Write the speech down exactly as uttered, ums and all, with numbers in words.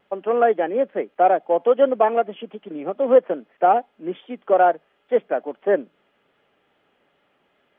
মন্ত্রণালয় জানিয়েছে তারা কতজন বাংলাদেশি থেকে নিহত হয়েছেন তা নিশ্চিত করার চেষ্টা করছেন।